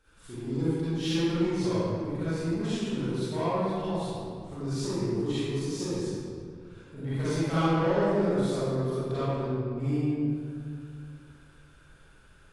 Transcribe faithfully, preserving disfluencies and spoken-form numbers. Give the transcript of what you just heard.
He lifted shivering sorrow because he wished to live as far as possible from the city of which he was a citizen, and because he found all the other suburbs of Dublin mean,